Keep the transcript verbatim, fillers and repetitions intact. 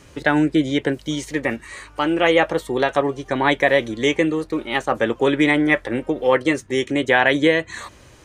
चाहूँगी कि ये फिल्म तीसरे दिन पंद्रह या फिर सोलह करोड़ की कमाई करेगी, लेकिन दोस्तों ऐसा बिल्कुल भी नहीं है। फिल्म को ऑडियंस देखने जा रही है